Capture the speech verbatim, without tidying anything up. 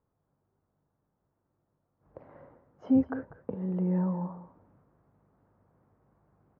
Тиг и Лео.